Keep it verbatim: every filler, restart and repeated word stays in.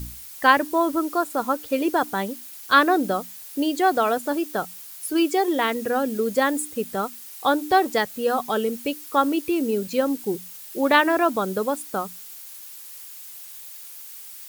କାର୍ପୋଭ୍‌ଙ୍କ ସହ ଖେଳିବା ପାଇଁ ଆନନ୍ଦ ନିଜ ଦଳ ସହିତ ସ୍ୱିଜରଲ୍ୟାଣ୍ଡର ଲୁଜାନ୍ ସ୍ଥିତ ଅନ୍ତର୍ଜାତୀୟ ଅଲିମ୍ପିକ୍ କମିଟି ମ୍ୟୁଜିୟମକୁ ଉଡ଼ାଣର ବନ୍ଦୋବସ୍ତ